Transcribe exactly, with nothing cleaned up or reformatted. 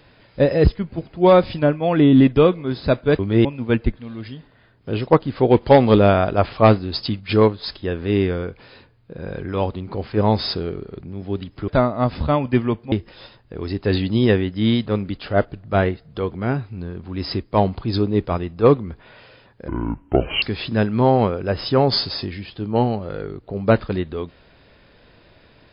Est-ce que pour toi, finalement, les, les dogmes, ça peut être une nouvelle technologie ? Je crois qu'il faut reprendre la, la phrase de Steve Jobs qui avait, euh, euh, lors d'une conférence euh, nouveau diplôme, un, un frein au développement. Et, euh, aux États-Unis, il avait dit « Don't be trapped by dogma », ne vous laissez pas emprisonner par des dogmes, euh, parce que finalement, euh, la science, c'est justement euh, combattre les dogmes.